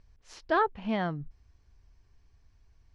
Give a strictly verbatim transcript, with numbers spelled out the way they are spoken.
Stop him!